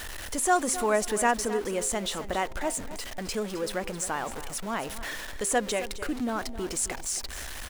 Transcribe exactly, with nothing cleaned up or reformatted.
To sell this forest was absolutely essential, but at present, until he was reconciled with his wife, the subject could not be discussed.